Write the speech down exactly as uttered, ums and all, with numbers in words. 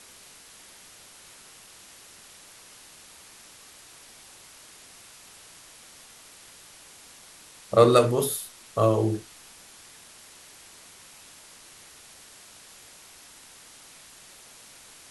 اقول لك بص اقول.